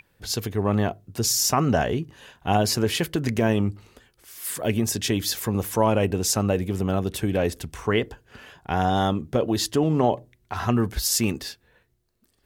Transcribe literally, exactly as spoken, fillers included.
Pacifica run out this Sunday. Uh, so they've shifted the game f- against the Chiefs from the Friday to the Sunday to give them another two days to prep. Um, but we're still not one hundred percent